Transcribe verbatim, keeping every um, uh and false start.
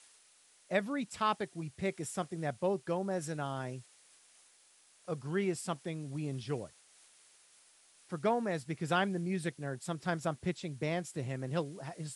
every topic we pick is something that both Gomez and I agree is something we enjoy. For Gomez, because I'm the music nerd, sometimes I'm pitching bands to him and he'll his